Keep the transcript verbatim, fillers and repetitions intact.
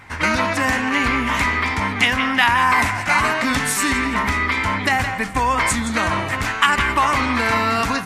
And I, I could see that before too long I'd fall in love with